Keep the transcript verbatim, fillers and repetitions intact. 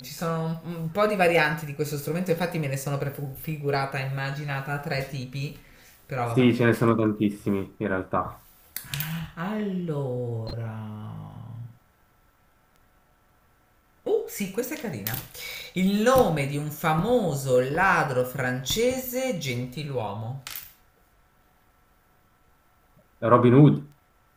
Ci sono un, un po' di varianti di questo strumento, infatti me ne sono prefigurata, immaginata tre tipi, però Sì, ce ne sono tantissimi in realtà. allora... Uh, sì, questa è carina. Il nome di un famoso ladro francese gentiluomo. Robin Hood.